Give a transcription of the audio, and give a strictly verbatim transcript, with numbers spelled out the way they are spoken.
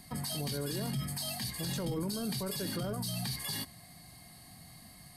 como debería. Mucho volumen, fuerte y claro.